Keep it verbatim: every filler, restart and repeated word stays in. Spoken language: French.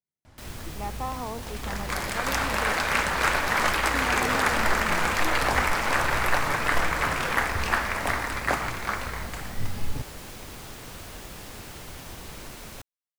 La parole est à Madame Valérie